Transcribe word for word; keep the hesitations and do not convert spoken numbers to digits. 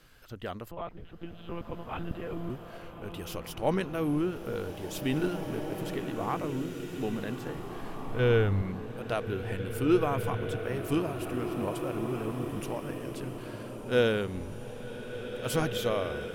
Altså de andre forretningsforbindelser, som er kommet rendende derude. De har solgt stråmænd derude, de har svindlet med, med forskellige varer derude, må man antage. Øhm, og der er blevet handlet fødevarer frem og tilbage. Fødevarestyrelsen har også været derude og lavet nogle kontroller af til. Øhm, og så har de så